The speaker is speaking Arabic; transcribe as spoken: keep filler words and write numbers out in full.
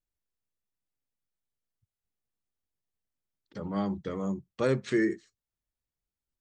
تمام تمام. طيب في